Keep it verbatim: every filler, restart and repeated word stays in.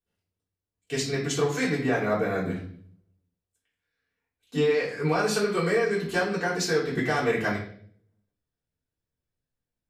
Και στην επιστροφή την πιάνει απέναντι. Και μου άρεσε λεπτομέρεια διότι πιάνουν κάτι στερεοτυπικά Αμερικανικά.